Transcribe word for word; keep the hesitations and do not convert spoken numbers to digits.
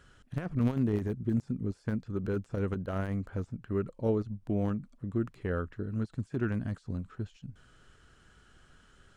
It happened one day that Vincent was sent to the bedside of a dying peasant who had always borne a good character and was considered an excellent Christian.